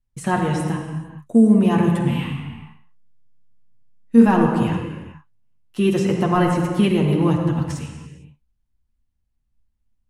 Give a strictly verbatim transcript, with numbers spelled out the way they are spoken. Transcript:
sarjasta Kuumia rytmejä. Hyvä lukija, kiitos, että valitsit kirjani luettavaksi.